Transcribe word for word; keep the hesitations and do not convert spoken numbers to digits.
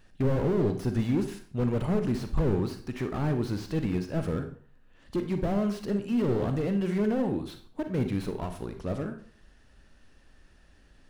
"You are old," said the youth. "One would hardly suppose that your eye was as steady as ever. Yet you balanced an eel on the end of your nose. What made you so awfully clever?"